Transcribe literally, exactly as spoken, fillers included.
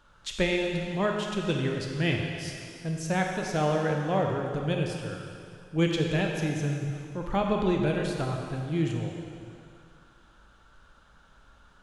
Chband marched to the nearest manse, and sacked the cellar and larder of the minister, which at that season were probably better stocked than usual.